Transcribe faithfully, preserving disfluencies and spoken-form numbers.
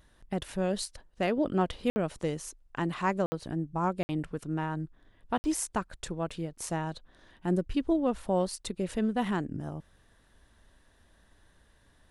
At first they would not hear of this, and haggled and bargained with the man, but he stuck to what he had said, and the people were forced to give him the hand-mill.